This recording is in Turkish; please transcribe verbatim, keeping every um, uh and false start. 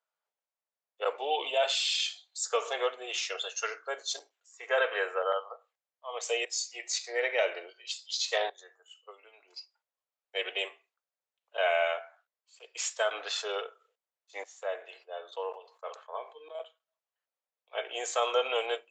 Ya bu yaş skalasına göre değişiyor. Mesela çocuklar için sigara bile zararlı. Ama mesela yetiş, yetişkinlere geldiğimizde işte işkencedir, ölümdür, ne bileyim e, işte istem dışı cinsellikler, zorbalıklar falan bunlar yani insanların önüne